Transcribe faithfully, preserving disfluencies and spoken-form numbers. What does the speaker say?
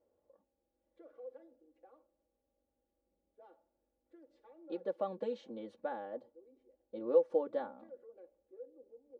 If the foundation is bad, it will fall down.